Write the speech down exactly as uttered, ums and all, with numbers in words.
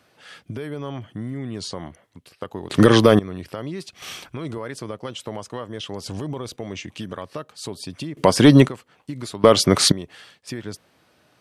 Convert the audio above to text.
Дэвином Нюнисом. Вот такой вот гражданин у них там есть. Ну и говорится в докладе, что Москва вмешивалась в выборы с помощью кибератак, соцсетей, посредников и государственных СМИ. Свидетельство